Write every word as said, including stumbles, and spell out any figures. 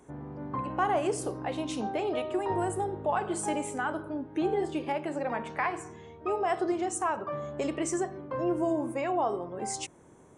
E para isso, a gente entende que o inglês não pode ser ensinado com pilhas de regras gramaticais e um método engessado. Ele precisa envolver o aluno,